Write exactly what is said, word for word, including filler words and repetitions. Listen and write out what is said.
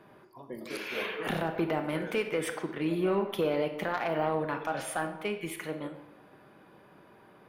Rápidamente descubrió que Electra era una farsante discriminante.